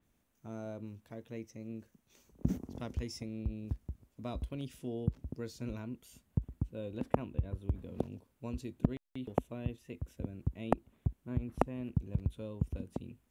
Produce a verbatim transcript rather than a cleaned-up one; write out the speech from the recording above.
um, calculating it's by placing about twenty-four redstone lamps. So let's count it as we go along. one, two, three, four, five, six, seven, eight, nine, ten, eleven, twelve, thirteen.